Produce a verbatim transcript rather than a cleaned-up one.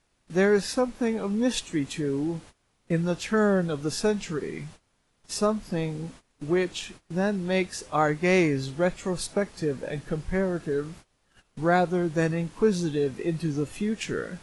There is something of mystery, too, in the turn of the century, something which then makes our gaze retrospective and comparative rather than inquisitive into the future.